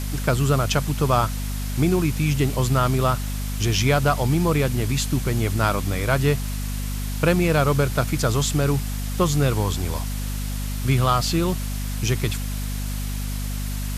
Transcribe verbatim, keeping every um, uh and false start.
Prezidentka Zuzana Čaputová minulý týždeň oznámila, že žiada o mimoriadne vystúpenie v Národnej rade. Premiéra Roberta Fica zo Smeru to znervóznilo. Vyhlásil, že keď v